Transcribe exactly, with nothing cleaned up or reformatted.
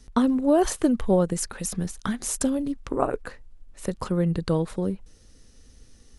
"I'm worse than poor this Christmas. I'm stony broke," said Clorinda dolefully.